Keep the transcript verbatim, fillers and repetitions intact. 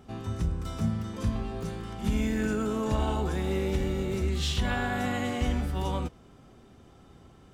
You always shine for me.